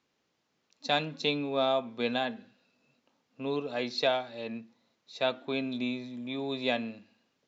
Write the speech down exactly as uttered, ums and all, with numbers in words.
Chan Cheng Wah Bernard Noor Aishah and Shangguan Li Liuyun